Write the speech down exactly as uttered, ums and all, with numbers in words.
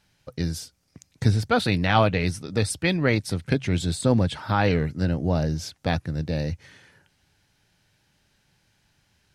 is because especially nowadays, the spin rates of pitchers is so much higher than it was back in the day.